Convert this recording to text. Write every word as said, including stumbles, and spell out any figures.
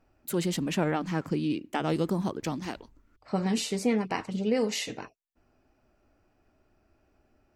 做些什么事儿让它可以达到一个更好的状态了？可能实现了百分之六十吧。